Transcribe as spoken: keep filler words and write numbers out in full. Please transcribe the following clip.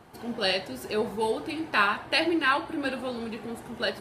completos. Eu vou tentar terminar o primeiro volume de contos completos